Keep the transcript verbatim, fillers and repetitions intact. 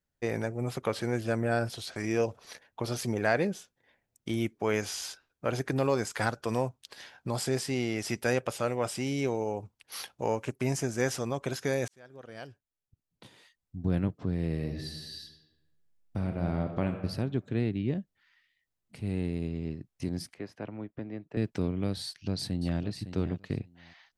En algunas ocasiones ya me han sucedido cosas similares y pues parece que no lo descarto, ¿no? No sé si, si te haya pasado algo así o, o qué pienses de eso, ¿no? ¿Crees que sea algo real? Bueno, pues para, para empezar, yo creería que tienes que estar muy pendiente de todas las, las señales y todo lo que,